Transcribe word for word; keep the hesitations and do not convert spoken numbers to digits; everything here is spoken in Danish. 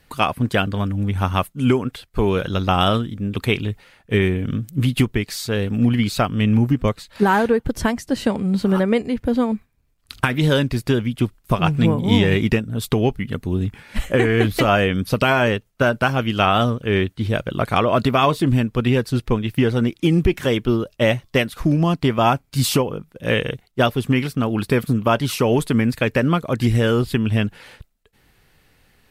fotografen, de andre var nogen, vi har haft lånt på, eller lejet i den lokale øh, Videobix, øh, muligvis sammen med en Moviebox. Lejede du ikke på tankstationen som en almindelig person? Nej, vi havde en decideret videoforretning wow. i, i den store by, jeg boede i. øh, så øh, så der, der, der har vi lejet øh, de her Walter Carlo. Og det var jo simpelthen på det her tidspunkt i firserne indbegrebet af dansk humor. Det var de sjove... Øh, Jarl Friis Mikkelsen og Ole Steffensen var de sjoveste mennesker i Danmark, og de havde simpelthen